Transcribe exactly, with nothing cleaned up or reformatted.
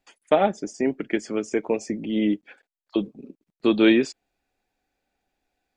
Fácil, sim, porque se você conseguir tu- tudo isso,